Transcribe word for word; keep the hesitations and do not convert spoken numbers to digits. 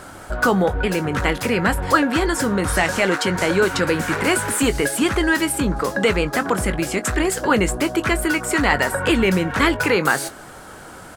como Elemental Cremas o envíanos un mensaje al ochenta y ocho veintitrés setenta y siete noventa y cinco. De venta por servicio express o en estéticas seleccionadas. Elemental Cremas.